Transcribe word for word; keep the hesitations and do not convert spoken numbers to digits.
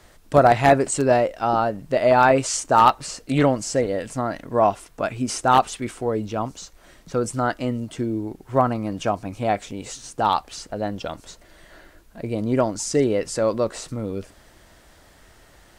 but I have it so that uh, the A I stops. You don't say it, it's not rough, but he stops before he jumps. So it's not into running and jumping. He actually stops and then jumps. Again, you don't see it, so it looks smooth.